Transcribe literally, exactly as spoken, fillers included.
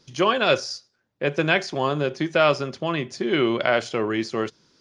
Join us at the next one, the two thousand twenty-two AASHTO Resource